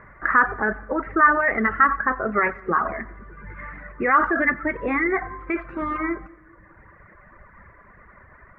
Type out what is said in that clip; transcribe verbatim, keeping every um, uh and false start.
cup of oat flour and a half cup of rice flour. You're also going to put in fifteen